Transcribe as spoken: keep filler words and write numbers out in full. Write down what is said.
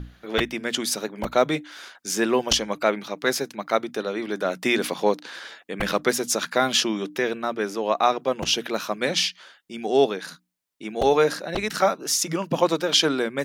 והייתי מת שהוא ישחק במכבי, זה לא מה שמכבי מחפשת, מכבי תל אביב לדעתי לפחות, מחפשת שחקן שהוא יותר נע באזור הארבע, נושק לחמש, עם אורך, עם אורך, אני אגיד לך, סגנון פחות או יותר של